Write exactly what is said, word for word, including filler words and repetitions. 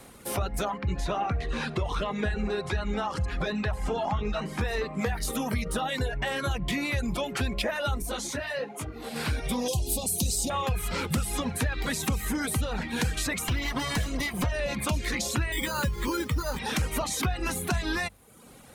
verdammten Tag. Doch am Ende der Nacht, wenn der Vorhang dann fällt, merkst du, wie deine Energie in dunklen Kellern zerschellt. Du opferst dich auf, bist zum Teppich für Füße, schickst Liebe in die Welt und kriegst Schläge als Grüße, verschwendest dein Leben.